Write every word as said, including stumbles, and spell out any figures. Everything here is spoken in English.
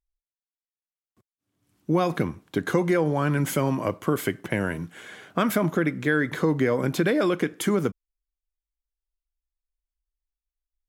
Welcome to Cogill Wine and Film, A Perfect Pairing. I'm film critic Gary Cogill, and today I look at two of the